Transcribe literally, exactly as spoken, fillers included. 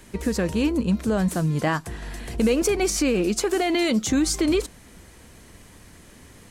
대표적인 인플루언서입니다. 맹진희 씨, 최근에는 주시드니